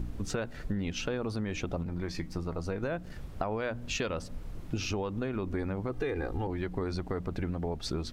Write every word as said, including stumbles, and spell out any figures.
Це ніша, я розумію, що там не для всіх це зараз зайде, але ще раз, жодної людини в готелі, ну, якої, з якої потрібно було б